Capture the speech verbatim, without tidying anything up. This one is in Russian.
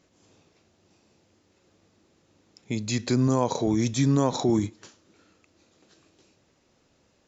иди ты нахуй иди нахуй